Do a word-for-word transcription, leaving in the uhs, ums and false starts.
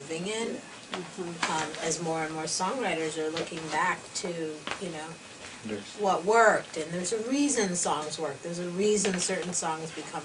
moving in, mm-hmm. um, as more and more songwriters are looking back to, you know, there's what worked, and there's a reason songs work. There's a reason certain songs become